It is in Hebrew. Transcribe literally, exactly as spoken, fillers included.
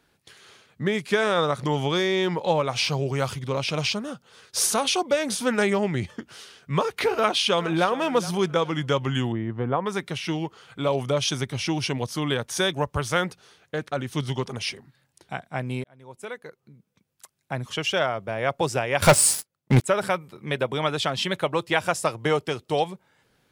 מכאן אנחנו עוברים, או, לשערוריה הכי גדולה של השנה. סאשה בנקס וניומי. מה קרה שם? למה הם עזבו את דאבליו דאבליו אי? ולמה זה קשור לעובדה שזה קשור שהם רצו לייצג, represent את אליפות זוגות הנשים? אני, אני רוצה לק... אני חושב שהבעיה פה זה היחס. מצד אחד מדברים על זה שאנשים מקבלות יחס הרבה יותר טוב,